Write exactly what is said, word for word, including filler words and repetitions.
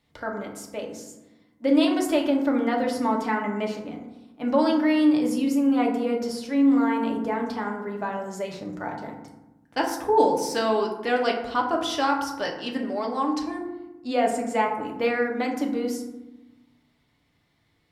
permanent space. The name was taken from another small town in Michigan, and Bowling Green is using the idea to streamline a downtown revitalization project. That's cool. So they're like pop-up shops, but even more long-term? Yes, exactly. They're meant to boost